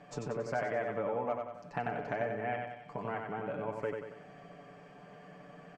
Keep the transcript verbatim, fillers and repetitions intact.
until they start getting a bit older. ten out of ten, yeah. Couldn't recommend it enough. Like.